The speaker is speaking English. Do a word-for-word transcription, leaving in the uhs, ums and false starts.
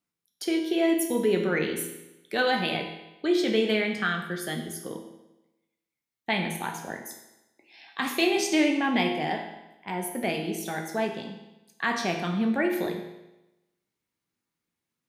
Two kids will be a breeze. Go ahead. We should be there in time for Sunday school. Famous last words. I finish doing my makeup as the baby starts waking. I check on him briefly.